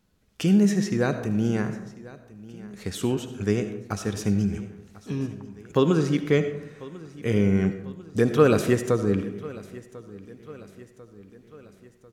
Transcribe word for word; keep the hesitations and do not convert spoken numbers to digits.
¿Qué necesidad tenía Jesús de hacerse niño? Mm. Podemos decir que eh, dentro de las fiestas del